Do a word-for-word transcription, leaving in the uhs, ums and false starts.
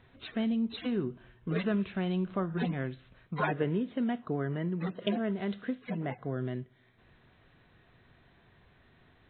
Training two, Rhythm Training for Ringers by Benita McGorman with Aaron and Kristen McGorman.